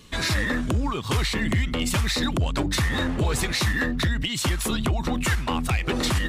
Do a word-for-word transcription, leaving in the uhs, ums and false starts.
时无论何时与你相识我都值，我姓石，执笔写词犹如骏马在奔驰。